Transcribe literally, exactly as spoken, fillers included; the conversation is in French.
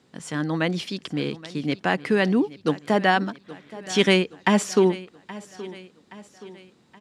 c'est un nom magnifique, mais qui n'est pas que à nous. Donc Tadam, tiret, asso,